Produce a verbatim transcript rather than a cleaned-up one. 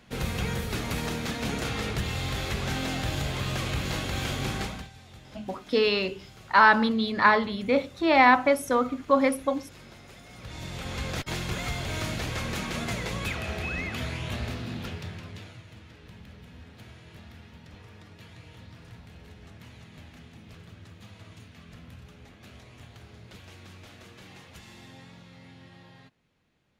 Porque a menina, a líder, que é a pessoa que ficou responsável.